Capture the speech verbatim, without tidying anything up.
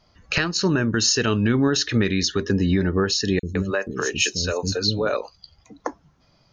Council members sit on numerous committees within the University of Lethbridge itself as well.